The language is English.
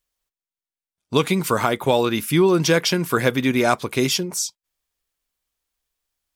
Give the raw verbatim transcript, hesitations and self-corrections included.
Looking for high-quality fuel injection for heavy-duty applications?